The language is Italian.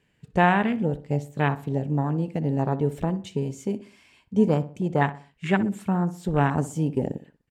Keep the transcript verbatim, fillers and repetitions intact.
l'Orchestra Filarmonica della Radio Francese, diretti da Jean-François Ziegel.